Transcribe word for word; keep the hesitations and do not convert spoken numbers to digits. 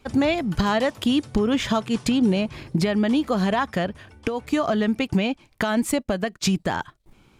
में भारत की पुरुष हॉकी टीम ने जर्मनी को हराकर टोक्यो ओलंपिक में कांस्य पदक जीता।